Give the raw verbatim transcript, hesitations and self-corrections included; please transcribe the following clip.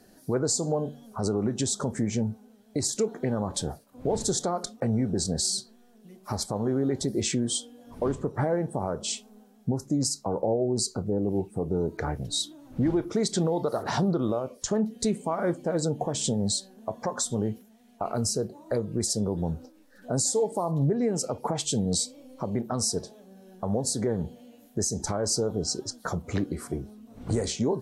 Whether someone has a religious confusion, is stuck in a matter, wants to start a new business, has family-related issues, or is preparing for Hajj, Muftis are always available for their guidance. You'll be pleased to know that, alhamdulillah, twenty-five thousand questions approximately are answered every single month. And so far, millions of questions have been answered. And once again, this entire service is completely free. Yes, your